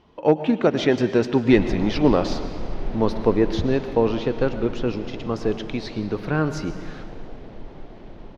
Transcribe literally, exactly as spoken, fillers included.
O kilka tysięcy testów więcej niż u nas. Most powietrzny tworzy się też, by przerzucić maseczki z Chin do Francji.